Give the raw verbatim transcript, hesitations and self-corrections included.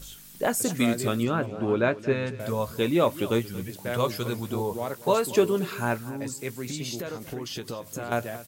دست بریتانیا از دولت داخلی آفریقای جنوبی کوتاه شده بود و باعث شد اون هر روز بیشتر و پرشتاب‌تر